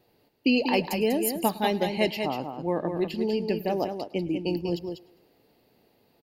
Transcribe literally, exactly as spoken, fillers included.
The ideas behind the hedgehog were originally developed in the English